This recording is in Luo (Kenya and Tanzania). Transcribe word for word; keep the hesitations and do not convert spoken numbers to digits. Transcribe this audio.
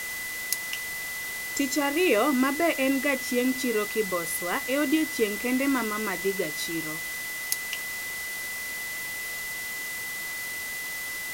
Tich ariyo ma be en ga chieng' chiro Kiboswa e odiechieng' kende ma mama dhi ga chiro.